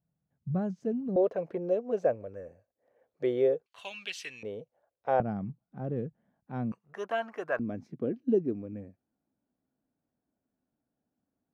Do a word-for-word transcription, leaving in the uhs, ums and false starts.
बासजों न'आव थांफिननो मोजां मोनो। बेयो खम बेसेननि, आराम आरो आं गोदान गोदान मानसिफोर लोगो मोनो।